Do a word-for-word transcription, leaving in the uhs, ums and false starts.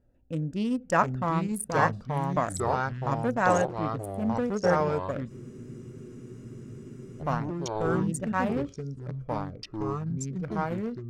Indeed.com slash Spark. Offer valid through December thirty-first. Apply. Terms and conditions apply. Terms and conditions